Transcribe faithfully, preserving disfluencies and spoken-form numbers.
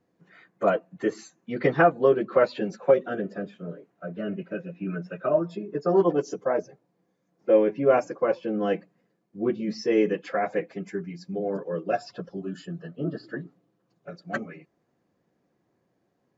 But this, you can have loaded questions quite unintentionally. Again, because of human psychology, it's a little bit surprising. So if you ask a question like, would you say that traffic contributes more or less to pollution than industry? That's one way.